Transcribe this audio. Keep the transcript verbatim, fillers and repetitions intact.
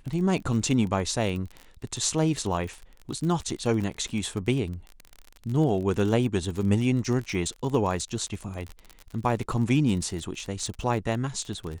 And he might continue by saying that a slave's life was not its own excuse for being, nor were the labours of a million drudges otherwise justified than by the conveniences which they supplied their masters with.